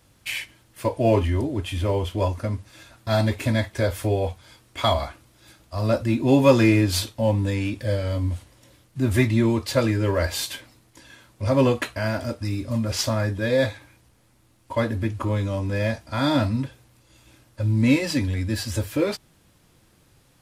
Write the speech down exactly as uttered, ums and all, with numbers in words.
for audio, which is always welcome, and a connector for power. I'll let the overlays on the um, the video tell you the rest. We'll have a look uh, at the underside there. Quite a bit going on there, and amazingly this is the first